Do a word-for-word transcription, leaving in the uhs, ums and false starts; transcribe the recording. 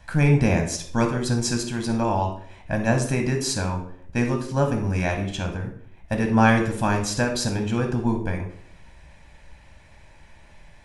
Crane danced, brothers and sisters and all, and as they did so, they looked lovingly at each other, and admired the fine steps and enjoyed the whooping.